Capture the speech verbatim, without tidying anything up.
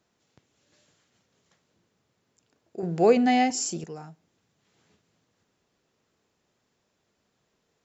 убойная сила